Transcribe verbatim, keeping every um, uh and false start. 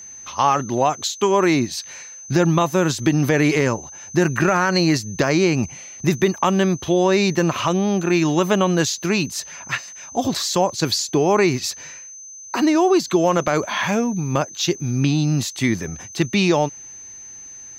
Hard luck stories. Their mother's been very ill. Their granny is dying. They've been unemployed and hungry, living on the streets. All sorts of stories. And they always go on about how much it means to them to be on